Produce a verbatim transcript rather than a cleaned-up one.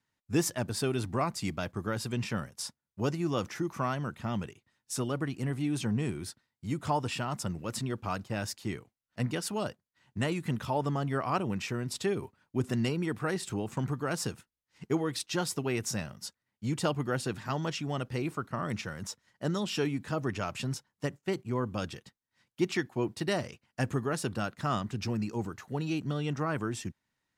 This episode is brought to you by Progressive Insurance. Whether you love true crime or comedy, celebrity interviews or news, you call the shots on what's in your podcast queue. And guess what? Now you can call them on your auto insurance too with the Name Your Price tool from Progressive. It works just the way it sounds. You tell Progressive how much you want to pay for car insurance, and they'll show you coverage options that fit your budget. Get your quote today at progressive dot com to join the over twenty-eight million drivers who...